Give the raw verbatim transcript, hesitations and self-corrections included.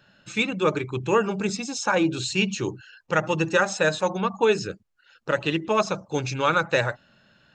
O filho do agricultor não precisa sair do sítio para poder ter acesso a alguma coisa, para que ele possa continuar na terra